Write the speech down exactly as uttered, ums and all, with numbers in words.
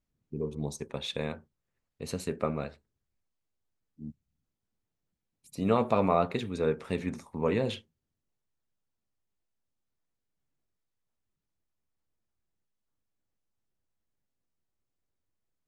Le logement, c'est pas cher. Et ça, c'est pas mal. Sinon, à part Marrakech, vous avez prévu d'autres voyages?